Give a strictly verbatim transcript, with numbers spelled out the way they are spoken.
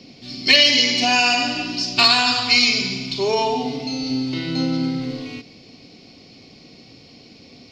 Many times I've been told